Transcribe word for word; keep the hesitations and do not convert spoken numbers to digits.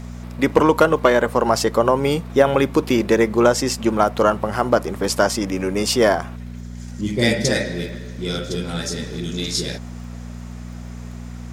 Diperlukan upaya reformasi ekonomi yang meliputi deregulasi sejumlah aturan penghambat investasi di Indonesia. You can check with your journalist in Indonesia.